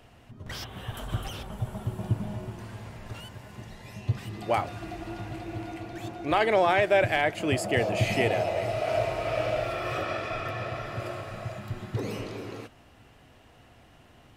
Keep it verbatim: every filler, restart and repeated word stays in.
Wow. I'm not gonna lie, that actually scared the shit out of me.